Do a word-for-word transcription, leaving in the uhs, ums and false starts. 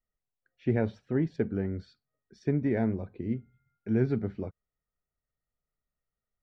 She has three siblings: Cindy Ann Lucky, Elizabeth Lucky,